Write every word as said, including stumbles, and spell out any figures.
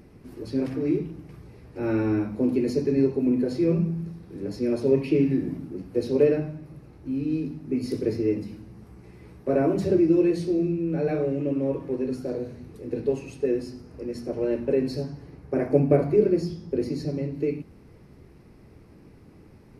La señora Judy, uh, con quienes he tenido comunicación, la señora Xochitl, tesorera y vicepresidencia. Para un servidor es un halago, un honor poder estar entre todos ustedes en esta rueda de prensa para compartirles precisamente